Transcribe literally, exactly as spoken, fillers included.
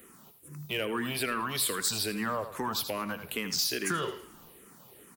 you know, we're using our resources, and you're a correspondent in Kansas City. True.